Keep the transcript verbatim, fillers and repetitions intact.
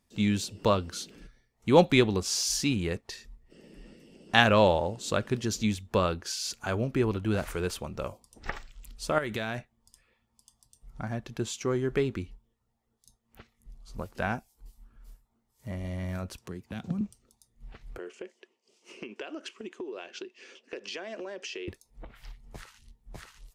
use bugs. You won't be able to see it at all, so I could just use bugs. I won't be able to do that for this one, though. Sorry, guy. I had to destroy your baby. So like that. And let's break that one. Perfect. That looks pretty cool, actually. Like a giant lampshade.